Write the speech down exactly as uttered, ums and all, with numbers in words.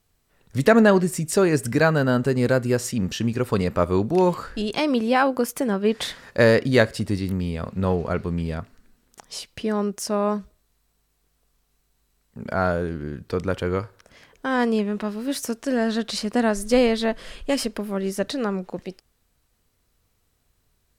Witamy na audycji Co jest grane na antenie Radia Sim. Przy mikrofonie Paweł Błoch i Emilia Augustynowicz. E, I jak ci tydzień mijał? No albo mija? Śpiąco. A to dlaczego? A nie wiem, Paweł, wiesz co, tyle rzeczy się teraz dzieje, że ja się powoli zaczynam gubić.